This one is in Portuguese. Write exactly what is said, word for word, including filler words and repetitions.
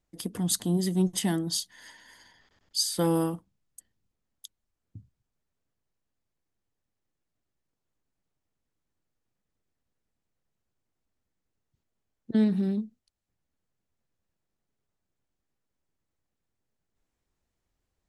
daqui para uns quinze, vinte anos. Só. Uhum.